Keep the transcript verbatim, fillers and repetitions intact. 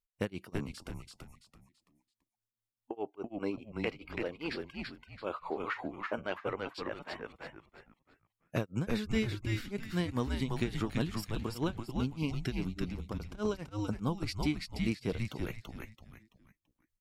рекламиста. Опытный рекламист похож на фармацевта. Однажды эффектная молоденькая журналистка брала мне интервью для портала «Новости литературы».